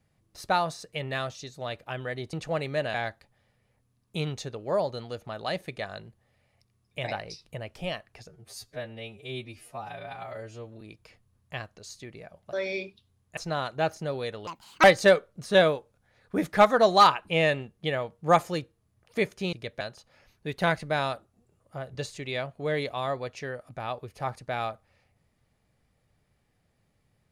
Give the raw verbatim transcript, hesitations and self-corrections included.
spouse, and now she's like, I'm ready to twenty minutes back into the world and live my life again. And right. I and I can't because I'm spending eighty-five hours a week at the studio. Like, that's not that's no way to live. All right, so so we've covered a lot in, you know, roughly fifteen to get bents. We've talked about uh, the studio, where you are, what you're about. We've talked about